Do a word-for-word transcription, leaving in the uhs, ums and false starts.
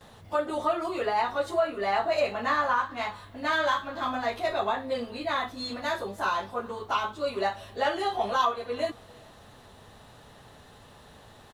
คนดูเขารู้อยู่แล้วเขาช่วยอยู่แล้วพระเอกมันน่ารักไงมันน่ารักมันทำอะไรแค่แบบว่าหนึ่งวินาทีมันน่าสงสารคนดูตามช่วยอยู่แล้วแล้วเรื่องของเราเนี่ยเป็นเรื่อง